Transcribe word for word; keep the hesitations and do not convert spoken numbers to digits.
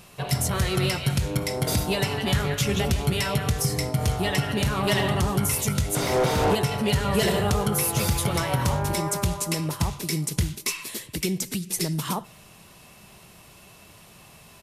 Tie me up, you let me out, you let me out, you let me out, you let it on the street, you let me out, you let it on the street, when my heart begin to beat and then my heart begin to beat, begin to beat and then my heart